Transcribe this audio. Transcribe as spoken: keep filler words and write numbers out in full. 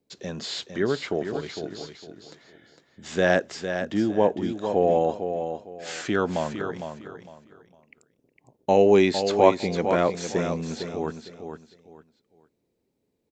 and spiritual voices that that do what we call fear mongering, always talking about things or